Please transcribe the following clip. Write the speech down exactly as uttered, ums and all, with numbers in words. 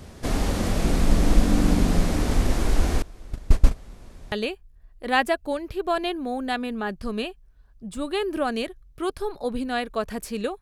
রাজা কণ্ঠীবনের মৌনামের মাধ্যমে যুগেন্দ্রনের প্রথম অভিনয়ের কথা ছিল।